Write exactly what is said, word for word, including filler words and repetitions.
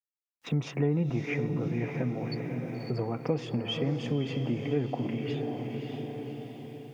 Timeslay-nni d-ikcem ɣer tamurt, d waṭas n usayen swayes i d-yekla deg wul-is.